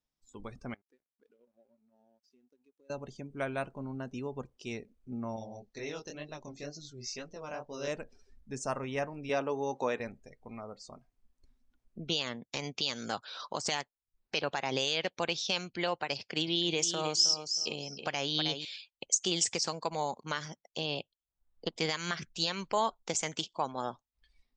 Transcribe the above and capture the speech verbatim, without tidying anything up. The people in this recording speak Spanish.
supuestamente, pero no siento que pueda, por ejemplo, hablar con un nativo porque no creo tener la confianza suficiente para poder desarrollar un diálogo coherente con una persona. Bien, entiendo. O sea, pero para leer, por ejemplo, para escribir esos, eh, por ahí, skills que son como más, eh, que te dan más tiempo, ¿te sentís cómodo?